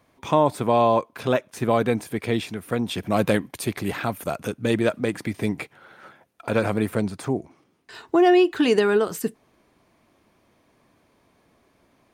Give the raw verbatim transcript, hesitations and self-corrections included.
part of our collective identification of friendship, and I don't particularly have that, that maybe that makes me think I don't have any friends at all. Well, no, equally, there are lots of